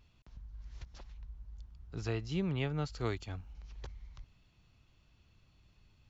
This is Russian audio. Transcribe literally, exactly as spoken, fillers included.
зайди мне в настройки